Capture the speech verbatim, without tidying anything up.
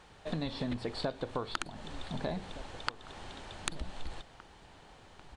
definitions except the first one, okay?